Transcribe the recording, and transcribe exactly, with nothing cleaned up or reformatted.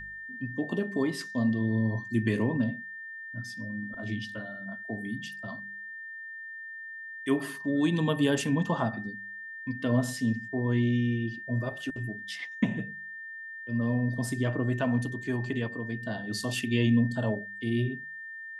um pouco depois, quando liberou, né, assim, a gente da Covid e tal, eu fui numa viagem muito rápida. Então, assim, foi um vapt-vupt. Eu não consegui aproveitar muito do que eu queria aproveitar. Eu só cheguei aí num karaokê,